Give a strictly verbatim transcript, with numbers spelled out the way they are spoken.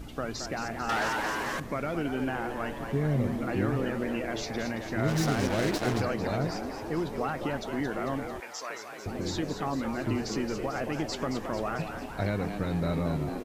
It's probably sky high. But other than that, like, yeah, I don't really have any estrogenic uh, side effects. I feel like it was, it was black. Yeah, it's weird. I don't know. It's like super common that dude sees it black. I think it's from the prolactin. I had a friend that um